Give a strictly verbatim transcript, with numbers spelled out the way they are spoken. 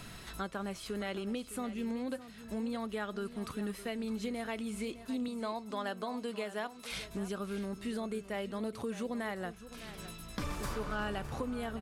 internationales et Médecins du Monde ont mis en garde contre une famine généralisée imminente dans la bande de Gaza. Nous y revenons plus en détail dans notre journal. Ce sera la première